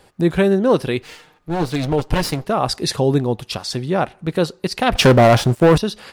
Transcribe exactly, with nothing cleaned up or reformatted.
The Ukrainian military military's most pressing task is holding on to Chasiv Yar, because it's captured by Russian forces,